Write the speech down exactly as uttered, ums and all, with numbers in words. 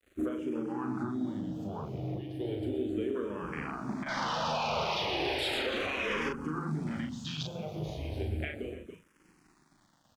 Professional arm crew, reach for the tools they were learning. Durability, season after season, Echo.